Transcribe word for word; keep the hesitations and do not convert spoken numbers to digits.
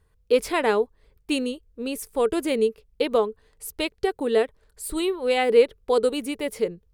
এছাড়াও, তিনি miss photogenic এবং স্পেকটাকুলার সুইমওয়্যারের পদবি জিতেছেন।